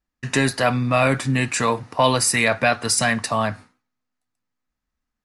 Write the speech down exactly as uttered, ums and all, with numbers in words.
introduced a mode-neutral policy about the same time.